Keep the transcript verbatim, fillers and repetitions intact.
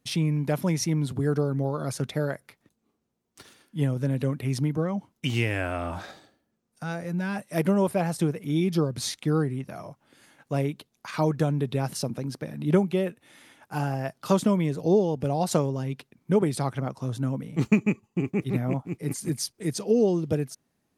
Sheen definitely seems weirder and more esoteric, you know, than a Don't Tase Me Bro. Yeah. Uh, and that, I don't know if that has to do with age or obscurity, though. Like, how done to death something's been. You don't get, uh, Close Nomi is old, but also, like, nobody's talking about Close Nomi. You know? It's, it's, it's old, but it's